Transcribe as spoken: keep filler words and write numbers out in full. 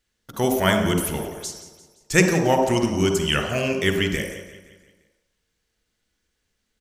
Cofine Wood Floors. Take a walk through the woods in your home every day.